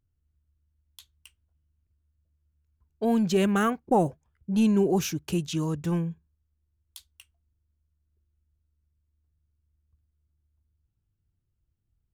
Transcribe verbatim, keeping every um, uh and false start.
Oúnjẹ máa ń pọ̀ nínú oṣù kejì ọdún.